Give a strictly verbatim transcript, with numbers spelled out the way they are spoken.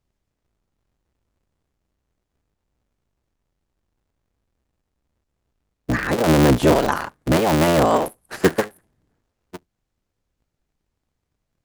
哪有那么久啦？没有没有。